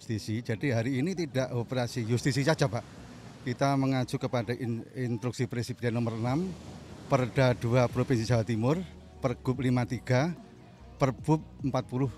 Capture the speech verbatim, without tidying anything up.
Justisi. Jadi hari ini tidak operasi justisi saja, Pak. Kita mengacu kepada in, instruksi Presiden nomor enam, Perda dua Provinsi Jawa Timur, Pergub lima puluh tiga, Perbub empat puluh